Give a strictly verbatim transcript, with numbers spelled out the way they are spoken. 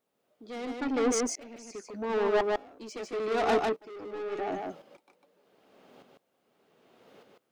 Ya en Palés ejerció como abogado y se afilió al Partido Moderado.